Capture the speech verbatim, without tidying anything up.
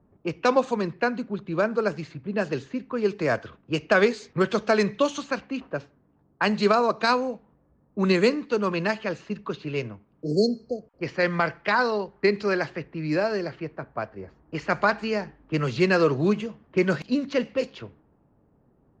Estamos fomentando y cultivando las disciplinas del circo y el teatro. Y esta vez, nuestros talentosos artistas han llevado a cabo un evento en homenaje al circo chileno. Evento que se ha enmarcado dentro de las festividades de las fiestas patrias. Esa patria que nos llena de orgullo, que nos hincha el pecho,